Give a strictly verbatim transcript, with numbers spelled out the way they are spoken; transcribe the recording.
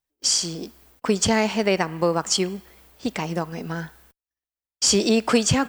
是开车的迄个人无目睭去改动的吗？是伊开车